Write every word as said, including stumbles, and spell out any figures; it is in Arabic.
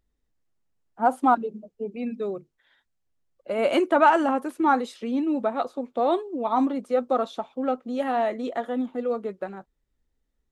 هسمع للمطربين دول. آه، انت بقى اللي هتسمع لشيرين وبهاء سلطان وعمرو دياب، برشحهولك ليها ليه اغاني حلوة جدا.